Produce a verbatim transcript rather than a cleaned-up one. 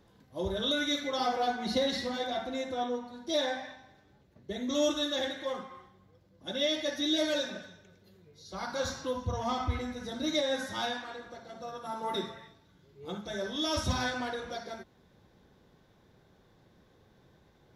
ಅವರೆಲ್ಲರಿಗೂ ಕೂಡ ಅದರಾಗ ವಿಶೇಷವಾಗಿ ಅಥಣಿ ತಾಲೂಕಕ್ಕೆ ಬೆಂಗಳೂರಿನಿಂದ ಹಿಡ್ಕೊಂಡು ಅನೇಕ ಜಿಲ್ಲೆಗಳಿಂದ ಸಾಕಷ್ಟು ಪ್ರವಾಹ ಪೀಡಿತ ಜನರಿಗೆ ಸಹಾಯ ಮಾಡಿರ್ತಕ್ಕಂಥದ್ದು ನಾನು ನೋಡಿದ್ದೆ. ಅಂತ ಎಲ್ಲ ಸಹಾಯ ಮಾಡಿರ್ತಕ್ಕಂಥ